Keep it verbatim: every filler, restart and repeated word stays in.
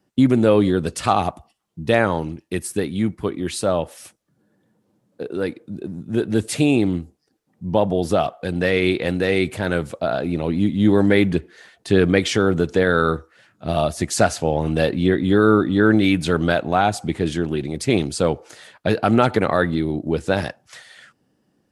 even though you're the top down, it's that you put yourself like the, the team bubbles up and they, and they kind of, uh, you know, you, you were made to, to make sure that they're uh, successful and that your, your, your needs are met last because you're leading a team. So I, I'm not going to argue with that.